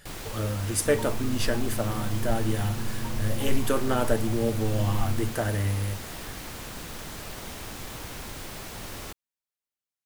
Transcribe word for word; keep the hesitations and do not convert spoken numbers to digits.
Eh, rispetto a quindici anni fa l'Italia eh, è ritornata di nuovo a dettare